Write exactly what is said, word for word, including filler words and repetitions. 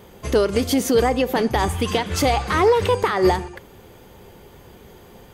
quattordici su Radio Fantastica c'è Alla Catalla.